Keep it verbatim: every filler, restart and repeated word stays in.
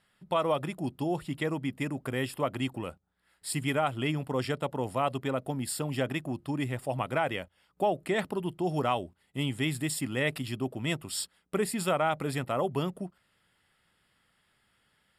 Para o agricultor que quer obter o crédito agrícola, se virar lei um projeto aprovado pela Comissão de Agricultura e Reforma Agrária, qualquer produtor rural, em vez desse leque de documentos, precisará apresentar ao banco